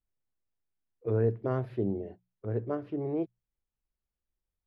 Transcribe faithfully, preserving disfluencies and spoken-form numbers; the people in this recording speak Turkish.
Öğretmen filmi. Öğretmen filmi ne?